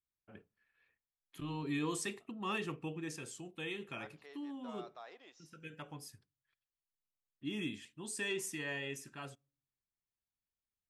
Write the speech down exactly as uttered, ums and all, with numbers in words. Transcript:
Tu, e eu sei que tu manja um pouco desse assunto aí, cara. O que que Aquele da, tu da tá Iris? sabendo que tá acontecendo? Iris, não sei se é esse caso.